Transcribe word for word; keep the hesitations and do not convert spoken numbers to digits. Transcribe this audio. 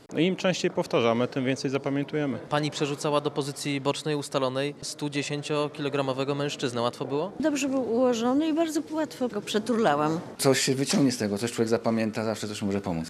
Im częściej powtarzamy, tym więcej zapamiętujemy. Pani przerzucała do pozycji bocznej ustalonej sto dziesięciokilogramowego mężczyznę. Łatwo było? Dobrze był ułożony i bardzo łatwo go przeturlałam. Coś się wyciągnie z tego, coś człowiek zapamięta, zawsze coś może pomóc.